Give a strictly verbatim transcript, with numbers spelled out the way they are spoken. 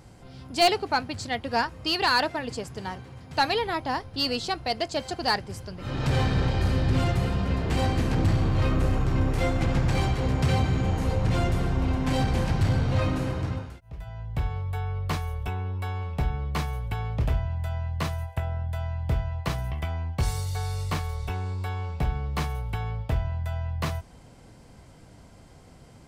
జైలుకు పంపించినట్టుగా తీవ్ర ఆరోపణలు చేస్తున్నారు. తమిళనాట ఈ విషయం పెద్ద చర్చకు దారితీస్తుంది.